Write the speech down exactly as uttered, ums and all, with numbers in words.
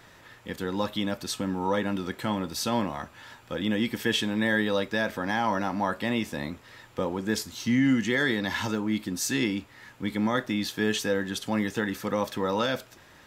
if they're lucky enough to swim right under the cone of the sonar. But you know, you could fish in an area like that for an hour and not mark anything. But with this huge area now that we can see, we can mark these fish that are just twenty or thirty foot off to our left.